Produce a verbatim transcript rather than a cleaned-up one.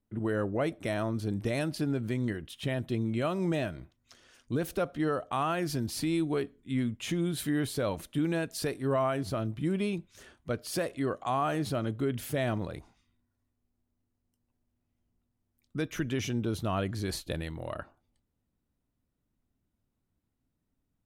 wear white gowns and dance in the vineyards, chanting, "Young men, lift up your eyes and see what you choose for yourself. Do not set your eyes on beauty, but set your eyes on a good family." The tradition does not exist anymore.